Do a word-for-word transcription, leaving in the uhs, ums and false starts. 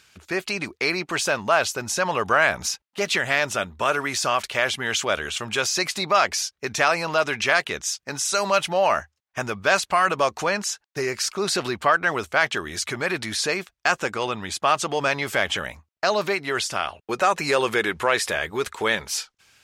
fifty to eighty percent less than similar brands. Get your hands on buttery soft cashmere sweaters from just sixty bucks, Italian leather jackets, and so much more. And the best part about Quince, they exclusively partner with factories committed to safe, ethical, and responsible manufacturing. Elevate your style without the elevated price tag with Quince.